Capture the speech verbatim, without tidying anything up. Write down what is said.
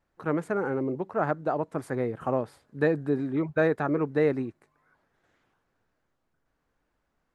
بكره مثلا، انا من بكره هبدا ابطل سجاير خلاص، ده, ده اليوم ده تعمله بدايه ليك.